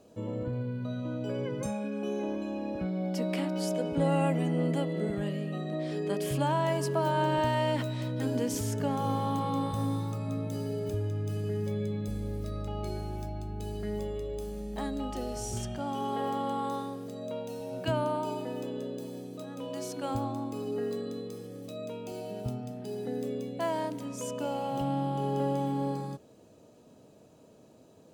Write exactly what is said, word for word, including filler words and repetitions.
To catch the blur in the brain that flies by and is gone, and is gone, gone, and is gone, and is gone.